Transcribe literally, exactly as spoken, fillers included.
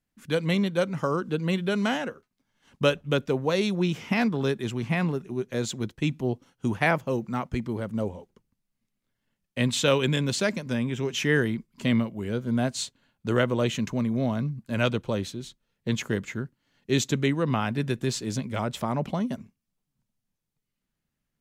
Doesn't mean it doesn't hurt. Doesn't mean it doesn't matter. But but the way we handle it is we handle it as with people who have hope, not people who have no hope. And so, and then the second thing is what Sherry came up with, and that's the Revelation twenty-one and other places in Scripture, is to be reminded that this isn't God's final plan.